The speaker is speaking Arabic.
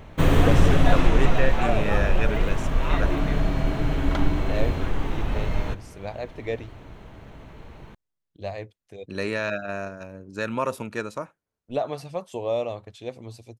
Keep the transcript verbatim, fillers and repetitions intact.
بس طب وايه تاني غير السباحة؟ لعبت ايه تاني غير السباحة؟ لعبت جري، لعبت. اللي هي زي الماراثون كده صح؟ لا مسافات صغيرة، ما كانتش ليا في المسافات